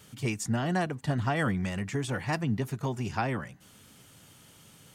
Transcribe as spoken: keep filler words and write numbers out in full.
Nine out of ten hiring managers are having difficulty hiring.